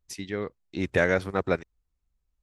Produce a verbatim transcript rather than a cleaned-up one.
sencillo y te hagas una planificación.